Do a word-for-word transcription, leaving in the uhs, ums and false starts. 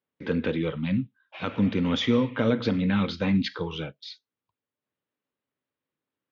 anteriorment, a continuació cal examinar els danys causats.